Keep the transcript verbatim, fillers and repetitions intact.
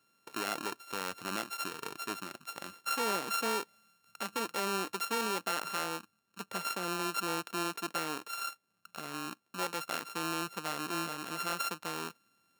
the outlook for, for the next few years, isn't it? So. Yeah, so I think um, it's really about how the Preston Regional Community Bank, um, what does that actually mean for them, um, and how should they